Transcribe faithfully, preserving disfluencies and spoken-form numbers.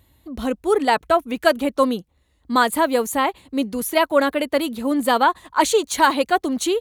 भरपूर लॅपटॉप विकत घेतो मी. माझा व्यवसाय मी दुसऱ्या कोणाकडे तरी घेऊन जावा अशी इच्छा आहे का तुमची?